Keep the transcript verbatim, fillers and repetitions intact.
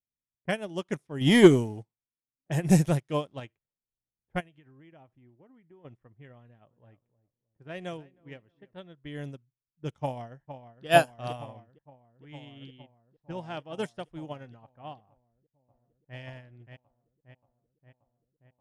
kind of looking for you, and then like go like trying to get a read off you. What are we doing from here on out? Like, because I know we have a shit ton of beer in the the car. car yeah. Car, um, car, car, we car, still have other stuff we want to knock off, and. and